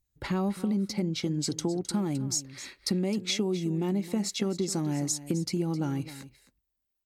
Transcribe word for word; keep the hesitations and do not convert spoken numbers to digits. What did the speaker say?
powerful intentions at all times to make sure you manifest your desires into your life.